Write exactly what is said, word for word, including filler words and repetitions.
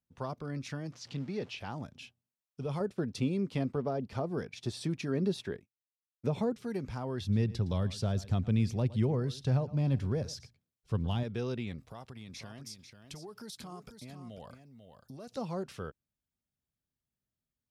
Proper insurance can be a challenge. The Hartford team can provide coverage to suit your industry. The Hartford empowers mid to large size companies like yours to help manage risk, from liability and property insurance to workers' comp and more. Let The Hartford